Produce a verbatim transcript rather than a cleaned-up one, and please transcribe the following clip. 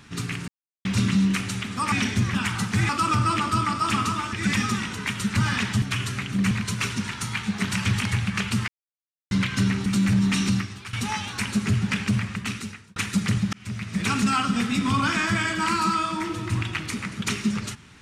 El andar de mi morena